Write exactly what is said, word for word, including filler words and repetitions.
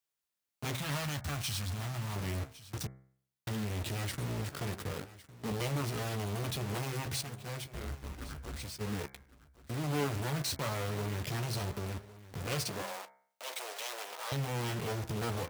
Make your holiday purchases non-holiday in cash money with credit card. The members earn a limited one hundred percent cash back on every purchase they make. Your rewards won't expire when your account is open. The best of all, after a day with online over the level